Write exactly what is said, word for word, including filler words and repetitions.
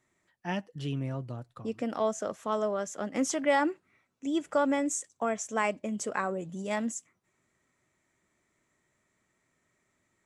at gmail dot com. You can also follow us on Instagram, leave comments, or slide into our D Ms.